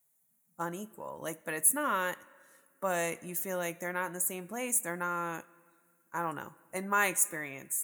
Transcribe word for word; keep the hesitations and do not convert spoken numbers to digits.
unequal. Like, but it's not, but you feel like they're not in the same place. They're not, I don't know. In my experience,